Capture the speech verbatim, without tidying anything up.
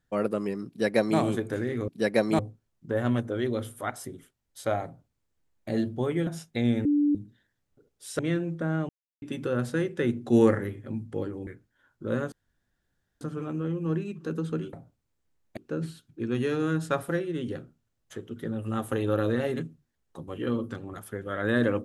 Ahora también, ya que a No, mí, si te digo, ya que a mí, no, déjame te digo, es fácil. O sea, el pollo las- en pimienta, un poquitito de aceite y curry en polvo. Lo dejas sazonando ahí una horita, dos horitas, y lo llevas a freír y ya. Si tú tienes una freidora de aire, como yo tengo una freidora de aire, lo